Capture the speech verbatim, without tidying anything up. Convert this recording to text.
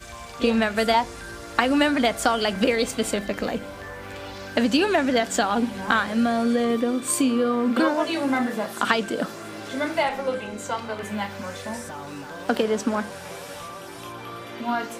Do you remember that? I remember that song like very specifically. If do you remember that song? No. I'm a little seal girl. Nobody remembers that song. I do. Do you remember the Avril Lavigne song that was in that commercial? Okay, there's more. What?